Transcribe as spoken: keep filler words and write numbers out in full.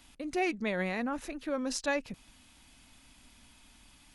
Indeed, Mary Ann, I think you are mistaken.